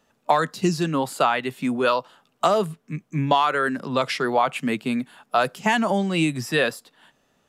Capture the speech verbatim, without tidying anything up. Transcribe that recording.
artisanal side, if you will, of modern luxury watchmaking uh, can only exist